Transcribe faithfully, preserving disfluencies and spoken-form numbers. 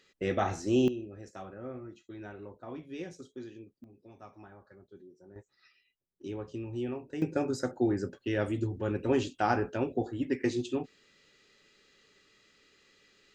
é, barzinho, restaurante, culinária local e ver essas coisas de um contato maior com a natureza, né? Eu aqui no Rio não tenho tanto essa coisa, porque a vida urbana é tão agitada, é tão corrida, que a gente não